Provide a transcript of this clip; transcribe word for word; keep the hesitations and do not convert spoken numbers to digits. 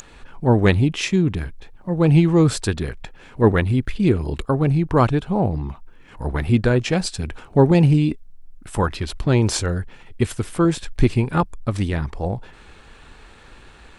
or when he chewed it, or when he roasted it, or when he peeled, or when he brought it home, or when he digested, or when he... For 'tis plain, sir, if the first picking up of the apple